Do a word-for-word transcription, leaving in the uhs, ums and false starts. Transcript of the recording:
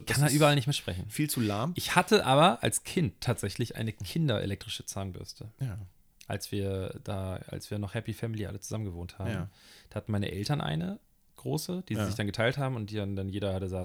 kann da überall nicht mitsprechen. Viel zu lahm. Ich hatte aber als Kind tatsächlich eine kinderelektrische Zahnbürste. Ja. Als wir da, als wir noch Happy Family alle zusammen gewohnt haben. Ja. Da hatten meine Eltern eine große, die ja. sie sich dann geteilt haben und die dann, dann jeder hatte